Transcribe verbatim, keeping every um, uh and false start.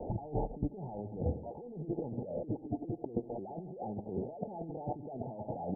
Auch zu Hause. Ohne Hilfe und Geld ist die Glück, laden Sie ein für Reithabengratis-Einkauf rein.